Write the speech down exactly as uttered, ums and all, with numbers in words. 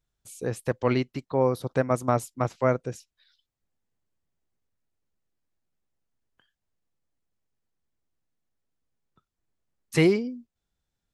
este, políticos o temas más, más fuertes. Sí,